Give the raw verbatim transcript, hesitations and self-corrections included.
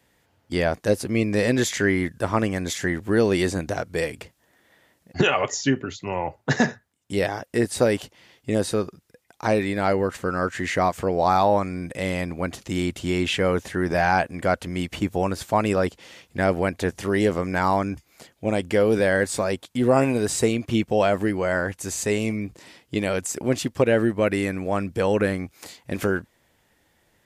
Yeah, that's, I mean, the industry, the hunting industry really isn't that big. No, it's super small. Yeah, it's like, you know, so I, you know, I worked for an archery shop for a while and, and went to the A T A show through that and got to meet people. And it's funny, like, you know, I've went to three of them now. And when I go there, it's like you run into the same people everywhere. It's the same, you know, it's once you put everybody in one building and for